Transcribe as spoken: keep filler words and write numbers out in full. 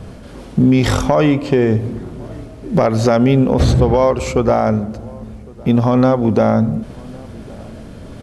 میخهایی که بر زمین استوار شدند اینها نبودند؟